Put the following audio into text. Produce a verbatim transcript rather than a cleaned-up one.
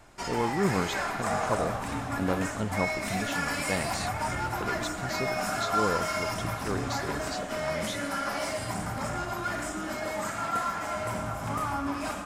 There were rumors of having trouble and of an unhealthy condition of the banks, but it was considered disloyal to look too curiously at the submariners.